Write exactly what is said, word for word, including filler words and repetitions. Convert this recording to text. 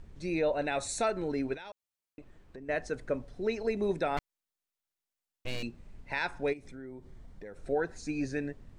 deal, and now suddenly, without the Nets have completely moved on halfway through their fourth season